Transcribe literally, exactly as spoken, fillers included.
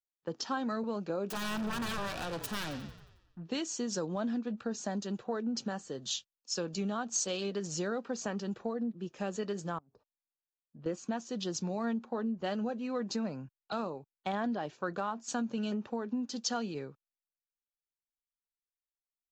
The timer will go down one hour at a time. This is a one hundred percent important message, so do not say it is zero percent important because it is not. This message is more important than what you are doing. Oh, and I forgot something important to tell you.